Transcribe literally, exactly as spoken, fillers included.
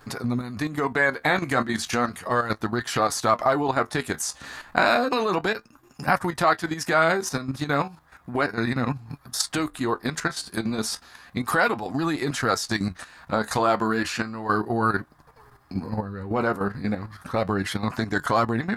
and the Mandingo Band and Gumby's Junk are at the rickshaw stop. I will have tickets uh, in a little bit after we talk to these guys and, you know, What, you know, stoke your interest in this incredible, really interesting uh, collaboration or or or whatever, you know, collaboration. I don't think they're collaborating. Maybe